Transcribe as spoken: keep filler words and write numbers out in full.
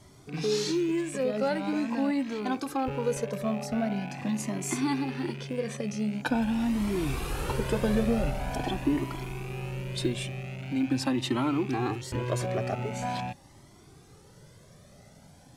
Isso, claro que eu me cuido. Eu não tô falando com você, tô falando com seu marido. Com licença. Que engraçadinho. Caralho, o que tu vai fazer agora? Tá tranquilo, cara. Vocês nem pensaram em tirar, não? Não, isso não passa pela cabeça.